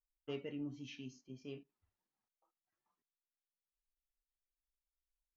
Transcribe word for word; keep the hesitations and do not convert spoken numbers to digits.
per i musicisti, sì.